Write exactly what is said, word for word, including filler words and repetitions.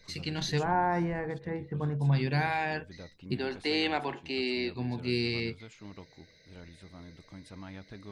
Así que no se vaya, ¿cachai? Se pone como a llorar y todo el tema porque como que